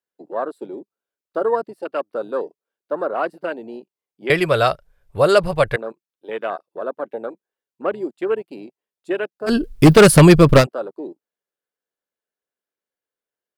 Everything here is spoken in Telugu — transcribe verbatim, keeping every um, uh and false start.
వారసులు తరువాతి శతాబ్దాల్లో తమ రాజధానిని ఏళిమల, వల్లభపట్టణం లేదా వలపట్టణం మరియు చివరికి చిరక్కల్ ఇతర సమీప ప్రాంతాలకు